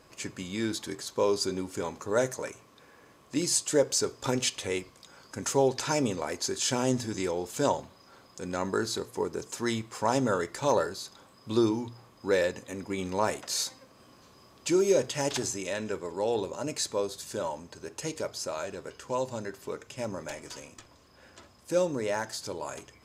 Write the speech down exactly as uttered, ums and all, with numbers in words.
should be used to expose the new film correctly. These strips of punch tape control timing lights that shine through the old film. The numbers are for the three primary colors, blue, red, and green lights. Julia attaches the end of a roll of unexposed film to the take-up side of a twelve hundred foot camera magazine. Film reacts to light